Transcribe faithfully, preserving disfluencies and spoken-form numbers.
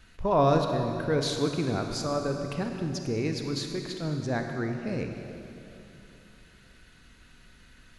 paused, and Chris, looking up, saw that the captain's gaze was fixed on Zachary Hay.